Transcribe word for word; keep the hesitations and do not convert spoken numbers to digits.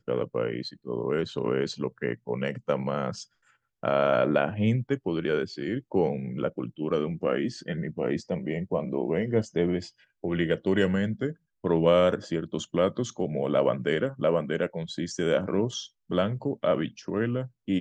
cada país y todo eso es lo que conecta más a la gente, podría decir, con la cultura de un país. En mi país también, cuando vengas, debes obligatoriamente probar ciertos platos como la bandera. La bandera consiste de arroz blanco, habichuela